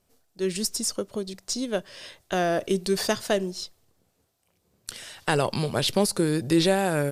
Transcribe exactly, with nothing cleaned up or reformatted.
de justice reproductive euh, et de faire famille? Alors, bon, bah, je pense que déjà, euh,